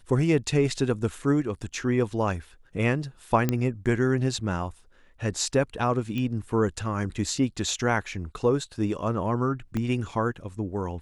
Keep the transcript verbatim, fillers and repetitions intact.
For he had tasted of the fruit of the tree of life, and, finding it bitter in his mouth, had stepped out of Eden for a time to seek distraction close to the unarmored, beating heart of the world.